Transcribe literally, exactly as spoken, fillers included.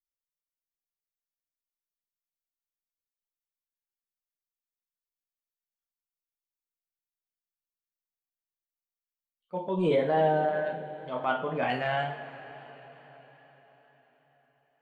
Có có nghĩa là nhóm bạn con gái là